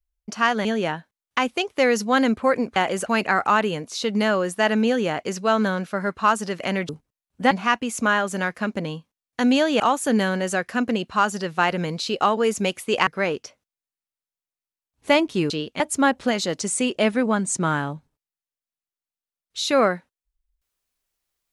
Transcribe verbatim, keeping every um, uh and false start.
Thailand. I think there is one important that is point our audience should know is that Amelia is well known for her positive energy and happy smiles in our company. Amelia, also known as our company positive vitamin, she always makes the act great. Thank you. It's my pleasure to see everyone smile. Sure.